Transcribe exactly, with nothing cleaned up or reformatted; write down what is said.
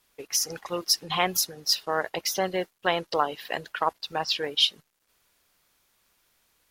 includes enhancements for extended plant life and crop maturation.